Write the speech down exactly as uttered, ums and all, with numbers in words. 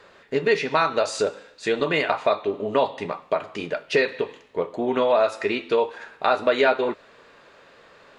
E invece Mandas, secondo me, ha fatto un'ottima partita. Certo, qualcuno ha scritto, ha sbagliato